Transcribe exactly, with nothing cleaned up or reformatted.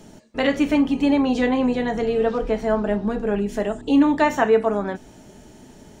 Pero Stephen King tiene millones y millones de libros porque ese hombre es muy prolífero y nunca he sabido por dónde.